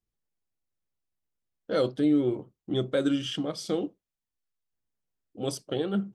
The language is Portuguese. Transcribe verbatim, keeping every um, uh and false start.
É, eu tenho minha pedra de estimação, umas penas.